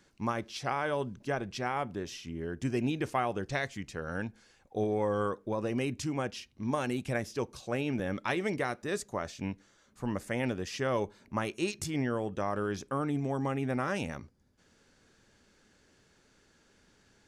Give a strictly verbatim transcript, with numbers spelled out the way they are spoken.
my child got a job this year. Do they need to file their tax return? Or, well, they made too much money. Can I still claim them? I even got this question from a fan of the show. My eighteen-year-old daughter is earning more money than I am.